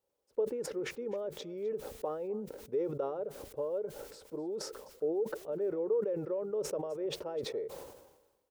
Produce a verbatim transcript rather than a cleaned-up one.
વનસ્પતિ સૃષ્ટિમાં ચીડ, પાઇન, દેવદાર, ફર, spruce, okay અને રોડોડેન્ડ્રોનનો સમાવેશ થાય છે.